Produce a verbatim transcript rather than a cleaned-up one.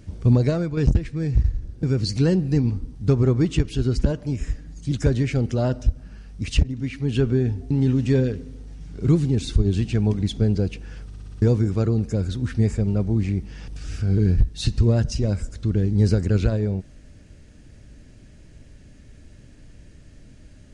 Pomagamy, bo jesteśmy we względnym dobrobycie przez ostatnich kilkadziesiąt lat i chcielibyśmy, żeby inni ludzie również swoje życie mogli spędzać w pokojowych warunkach, z uśmiechem na buzi, w sytuacjach, które nie zagrażają